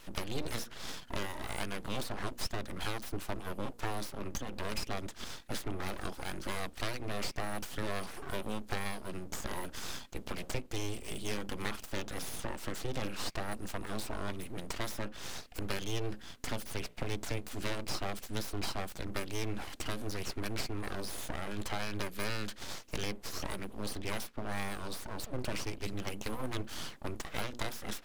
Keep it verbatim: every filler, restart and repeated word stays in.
Berlin ist äh, eine große Hauptstadt im Herzen von Europas und äh, Deutschland ist nun mal auch ein sehr prägender Staat für Europa und äh, die Politik, die hier gemacht wird, ist äh, für viele Staaten von außerordentlichem Interesse. In Berlin trifft sich Politik, Wirtschaft, Wissenschaft. In Berlin treffen sich Menschen aus allen Teilen der Welt. Hier lebt eine große Diaspora aus, aus unterschiedlichen Regionen und all das ist